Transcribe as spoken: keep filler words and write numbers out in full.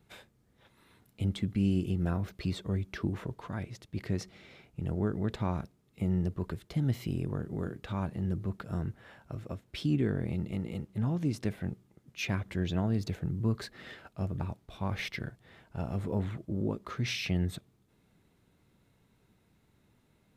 and to be a mouthpiece or a tool for Christ. Because, you know, we're, we're taught in the book of Timothy, we're, we're taught in the book um, of, of Peter, and in, in, in all these different chapters and all these different books of about posture, uh, of, of what Christians